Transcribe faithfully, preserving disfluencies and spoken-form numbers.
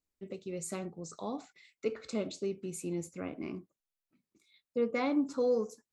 ambiguous sound goes off, they could potentially be seen as threatening. They're then told